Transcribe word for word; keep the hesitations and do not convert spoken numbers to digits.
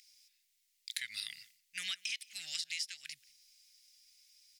København. Nummer et på vores liste over de